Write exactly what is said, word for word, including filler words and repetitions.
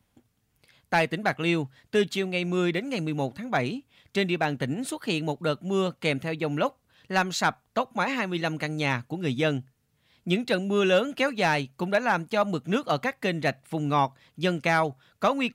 Tại tỉnh Bạc Liêu, từ chiều ngày mười đến ngày mười một tháng bảy, trên địa bàn tỉnh xuất hiện một đợt mưa kèm theo dông lốc, làm sập tốc mái hai mươi lăm căn nhà của người dân. Những trận mưa lớn kéo dài cũng đã làm cho mực nước ở các kênh rạch vùng ngọt dâng cao, có nguy